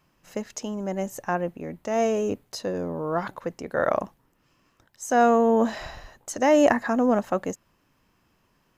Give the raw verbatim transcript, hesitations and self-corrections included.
fifteen minutes out of your day to rock with your girl. So today I kind of want to focus